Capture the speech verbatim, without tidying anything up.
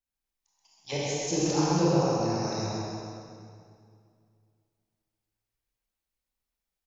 Jetzt sind andere an der Reihe.